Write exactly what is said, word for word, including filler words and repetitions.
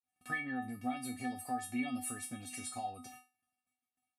Premier of New Brunswick. He'll, of course, be on the First Minister's call with the